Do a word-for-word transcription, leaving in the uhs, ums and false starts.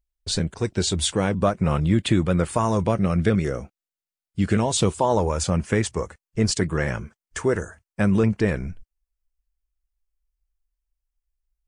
And click the subscribe button on YouTube and the follow button on Vimeo. You can also follow us on Facebook, Instagram, Twitter, and LinkedIn.